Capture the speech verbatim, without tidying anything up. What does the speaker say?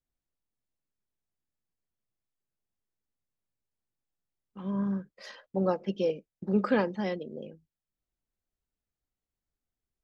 아 뭔가 되게 뭉클한 사연이 있네요.